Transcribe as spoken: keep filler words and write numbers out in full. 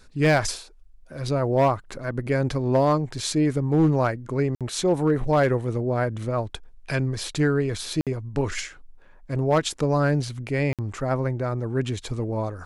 Yes, as I walked, I began to long to see the moonlight gleaming silvery white over the wide veldt and mysterious sea of bush, and watch the lines of game travelling down the ridges to the water.